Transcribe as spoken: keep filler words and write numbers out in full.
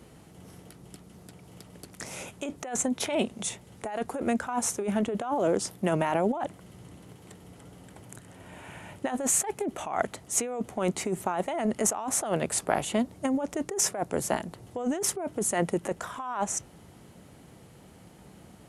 It doesn't change. That equipment costs three hundred dollars no matter what. Now the second part, zero point two five N, is also an expression, and what did this represent? Well, this represented the cost